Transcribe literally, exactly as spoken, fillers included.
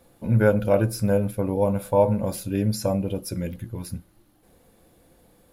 Unten werden traditionell in verlorene Formen aus Lehm, Sand oder Zement gegossen.